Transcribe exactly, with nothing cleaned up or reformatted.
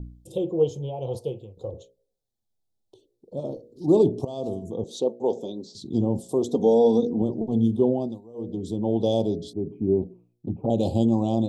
takeaways from the Idaho State game, Coach? Uh, really proud of, of several things. You know, first of all, when, when you go on the road, there's an old adage that you, you try to hang around